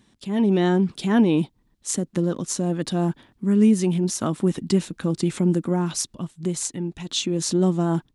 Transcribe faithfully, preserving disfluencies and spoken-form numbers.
"Canny, man, canny," said the little servitor, releasing himself with difficulty from the grasp of this impetuous lover.